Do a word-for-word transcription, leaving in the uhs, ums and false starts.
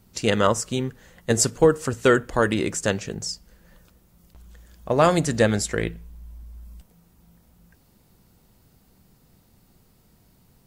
T M L scheme, and support for third-party extensions. Allow me to demonstrate.